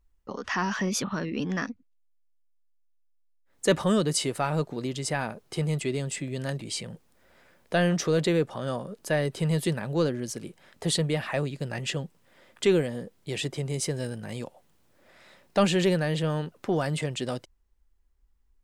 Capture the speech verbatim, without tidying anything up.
他很喜欢云南。在朋友的启发和鼓励之下，天天决定去云南旅行。当然，除了这位朋友，在天天最难过的日子里，他身边还有一个男生，这个人也是天天现在的男友。当时这个男生不完全知道